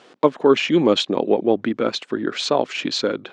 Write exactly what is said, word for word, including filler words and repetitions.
"Of course you must know what will be best for yourself," she said.